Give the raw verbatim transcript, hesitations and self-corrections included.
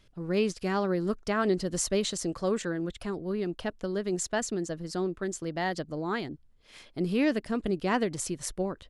A raised gallery looked down into the spacious enclosure in which Count William kept the living specimens of his own princely badge of the lion. And here the company gathered to see the sport.